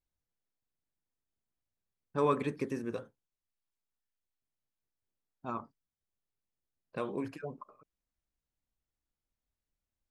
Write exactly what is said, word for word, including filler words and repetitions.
هو جريت كاتيسب ده. اه. طب قول كده.